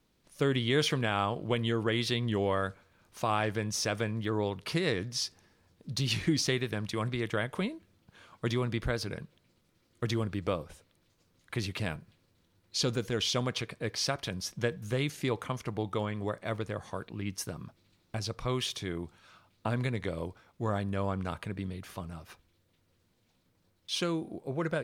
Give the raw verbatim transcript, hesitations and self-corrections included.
thirty years from now, when you're raising your five and seven year old kids, do you say to them, do you want to be a drag queen? Or do you want to be president? Or do you want to be both? Because you can. So that there's so much acceptance that they feel comfortable going wherever their heart leads them, as opposed to, I'm going to go where I know I'm not going to be made fun of. So what about